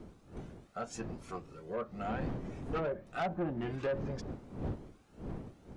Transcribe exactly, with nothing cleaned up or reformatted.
That's it in front of the work now. Now, I've got an indexing